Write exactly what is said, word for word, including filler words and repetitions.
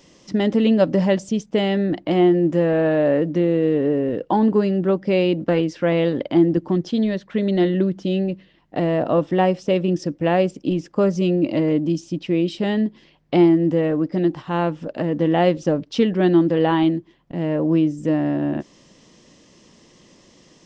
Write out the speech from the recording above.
dismantling of the health system and uh, the ongoing blockade by Israel and the continuous criminal looting uh, of life-saving supplies is causing uh, this situation. And uh, we cannot have uh, the lives of children on the line uh, with... Uh